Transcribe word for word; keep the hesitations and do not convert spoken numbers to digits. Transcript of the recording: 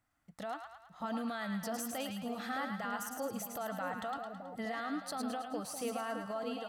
र हनुमान जस्तै उहाँ दासको स्तरबाट रामचन्द्रको सेवा गरि